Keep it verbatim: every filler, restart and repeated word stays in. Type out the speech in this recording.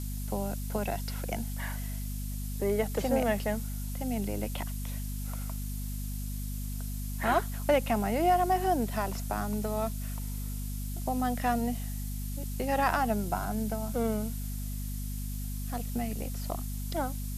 på, på rött skinn. Det är jättefint min, verkligen. Till min lilla katt. Ja, och det kan man ju göra med hundhalsband och, och man kan göra armband och mm. allt möjligt så. Ja.